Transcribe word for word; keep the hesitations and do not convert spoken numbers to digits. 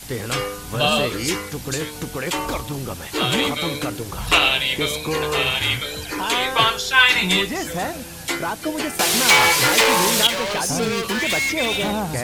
टेढ़ा वैसे ही टुकड़े टुकड़े कर दूंगा मैं, खत्म कर दूंगा। किसको? मुझे सर, रात को मुझे सपना भाई की नींद नाम के शादी हुई, उनके बच्चे हो गए।